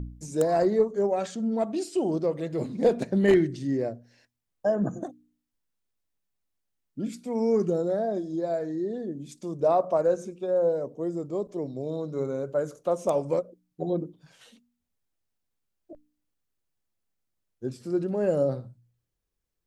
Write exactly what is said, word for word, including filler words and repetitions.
É, aí eu, eu acho um absurdo alguém dormir até meio-dia. É, mas estuda, né? E aí, estudar parece que é coisa do outro mundo, né? Parece que está salvando o mundo. Ele estuda de manhã.